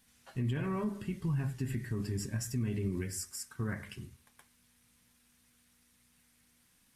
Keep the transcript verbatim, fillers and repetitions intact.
In general, people have difficulties estimating risks correctly.